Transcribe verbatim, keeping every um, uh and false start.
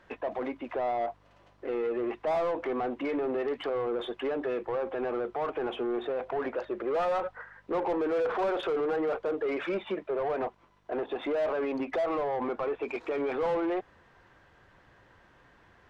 esta política eh, del Estado que mantiene un derecho de los estudiantes de poder tener deporte en las universidades públicas y privadas, no con menor esfuerzo, en un año bastante difícil, pero bueno, la necesidad de reivindicarlo me parece que este año es doble.